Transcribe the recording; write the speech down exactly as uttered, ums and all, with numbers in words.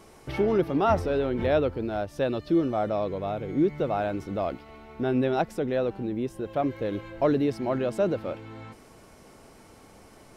Personlig for meg så er det jo en glede å kunne se naturen hver dag og være ute hver eneste dag. Men det er jo en ekstra glede å kunne vise det frem til alle de som aldri har sett det før.